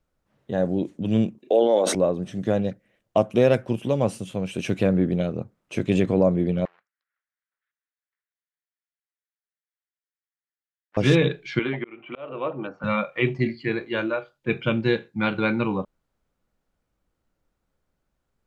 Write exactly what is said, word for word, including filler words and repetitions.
Yani bu bunun olmaması lazım. Çünkü hani atlayarak kurtulamazsın sonuçta çöken bir binada. Çökecek olan bir bina. Baş- Ve şöyle bir görüntüler de var. Mesela en tehlikeli yerler depremde merdivenler olarak.